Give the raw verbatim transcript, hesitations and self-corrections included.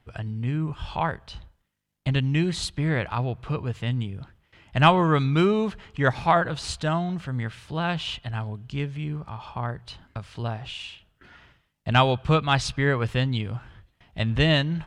a new heart and a new spirit I will put within you. And I will remove your heart of stone from your flesh, and I will give you a heart of flesh. And I will put my spirit within you. And then